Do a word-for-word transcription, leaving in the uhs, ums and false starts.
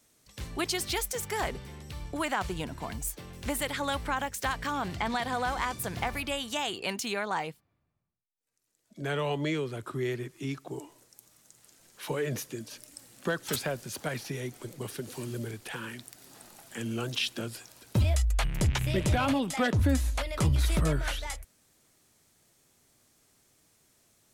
Which is just as good, without the unicorns. Visit hello products dot com and let Hello add some everyday yay into your life. Not all meals are created equal. For instance, breakfast has the spicy egg McMuffin for a limited time, and lunch doesn't. McDonald's breakfast comes first.